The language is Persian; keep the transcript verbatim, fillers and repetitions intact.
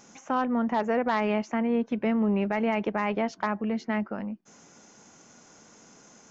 سال منتظر برگشتن یکی بمونی ولی اگه برگشت قبولش نکنی.